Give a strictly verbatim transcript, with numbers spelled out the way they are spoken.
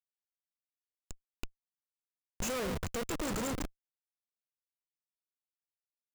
джой кто такой групп